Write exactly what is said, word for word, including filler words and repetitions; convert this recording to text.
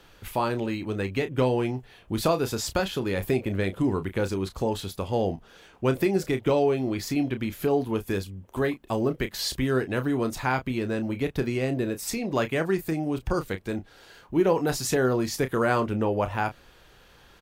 finally, when they get going, we saw this especially, I think, in Vancouver because it was closest to home. When things get going, we seem to be filled with this great Olympic spirit and everyone's happy, and then we get to the end and it seemed like everything was perfect, and we don't necessarily stick around to know what happened.